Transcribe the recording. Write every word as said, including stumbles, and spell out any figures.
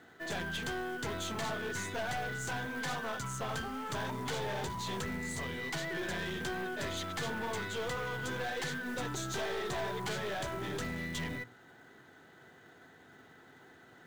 Uçmak istersen kanatsan ben göyerçin soyup yüreğim eşk tomurcu yüreğimde çiçekler göyerdir. Kim